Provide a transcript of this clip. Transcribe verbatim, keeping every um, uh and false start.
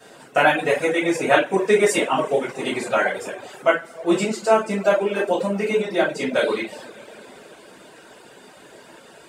তাহলে আমি দেখাইতে গেছি, হেল্প করতে গেছি, আমার পকেট থেকে কিছু টাকা গেছে। বাট ওই জিনিসটা চিন্তা করলে প্রথম দিকে যদি আমি চিন্তা করি